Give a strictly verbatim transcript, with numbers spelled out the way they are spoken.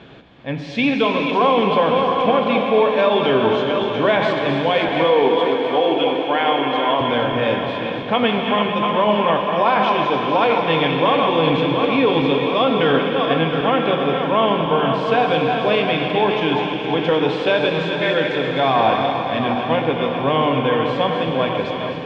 And seated on the thrones are twenty-four elders, dressed in white robes with golden crowns on their heads. Coming from the throne are flashes of lightning and rumblings and peals of thunder, and in front of the throne burn seven flaming torches, which are the seven spirits of God. And in front of the throne there is something like a